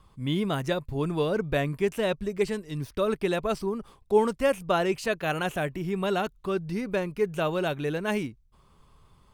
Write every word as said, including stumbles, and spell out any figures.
मी माझ्या फोनवर बँकेचं ॲप्लिकेशन इन्स्टॉल केल्यापासून कोणत्याच बारीकशा कारणासाठीही मला कधी बँकेत जावं लागलेलं नाही.